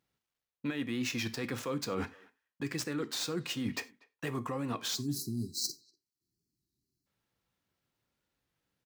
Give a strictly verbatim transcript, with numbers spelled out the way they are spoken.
Maybe she should take a photo, because they looked so cute. They were growing up so fast.